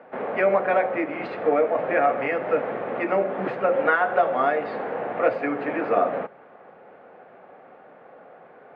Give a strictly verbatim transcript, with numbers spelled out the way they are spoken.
É uma característica ou é uma ferramenta que não custa nada mais para ser utilizada.